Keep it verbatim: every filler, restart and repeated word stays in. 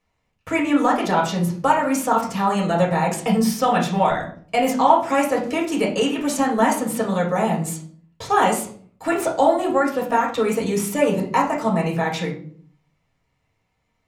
Premium luggage options, buttery soft Italian leather bags, and so much more. And is all priced at fifty to eighty percent less than similar brands. Plus, Quince only works with factories that use safe and ethical manufacturing.